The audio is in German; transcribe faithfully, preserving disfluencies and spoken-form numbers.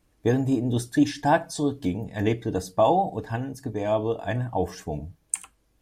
Während die Industrie stark zurückging, erlebte das Bau- und Handelsgewerbe einen Aufschwung.